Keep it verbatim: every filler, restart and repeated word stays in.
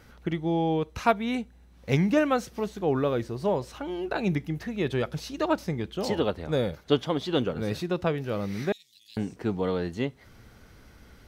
그리고 탑이 엥겔만 스프로스가 올라가 있어서 상당히 느낌 특이해요. 저 약간 시더 같이 생겼죠? 시더 같아요. 네. 저 처음에 시더인 줄 알았어요. 네, 시더 탑인 줄 알았는데 그 뭐라고 해야 되지?